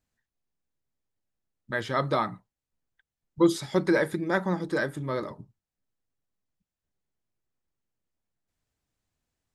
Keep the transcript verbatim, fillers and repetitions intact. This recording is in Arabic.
ماشي هبدأ أنا. بص، حط اللعيب في دماغك وأنا أحط اللعيب في دماغي الأول.